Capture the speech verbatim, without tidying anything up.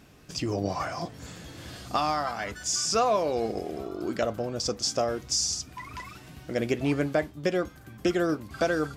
with you a while. Alright, so we got a bonus at the start. We're gonna get an even bigger, bigger, better